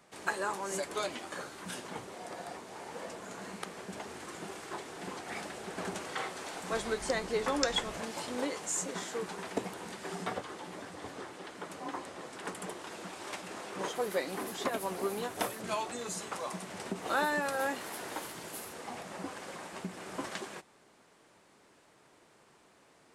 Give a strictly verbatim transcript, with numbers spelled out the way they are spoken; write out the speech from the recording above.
Alors on est... Ça cogne. Moi je me tiens avec les jambes, là je suis en train de filmer, c'est chaud. Bon, je crois qu'il va me coucher avant de vomir. Une parodie aussi quoi. Ouais ouais ouais.